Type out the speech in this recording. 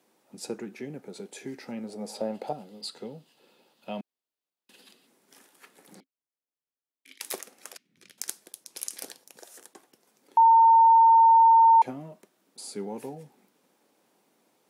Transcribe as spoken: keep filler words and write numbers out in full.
and Cedric Juniper. So two trainers in the same pack. That's cool. Um, Carp, Sewaddle,